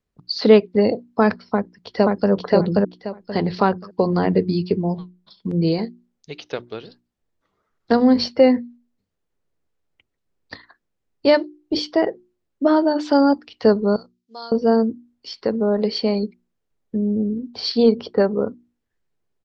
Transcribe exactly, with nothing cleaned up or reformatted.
Sürekli farklı farklı kitaplar okuyordum. Hani farklı konularda bilgim olsun diye. Ne kitapları? Ama işte ya işte bazen sanat kitabı, bazen işte böyle şey hmm, şiir kitabı.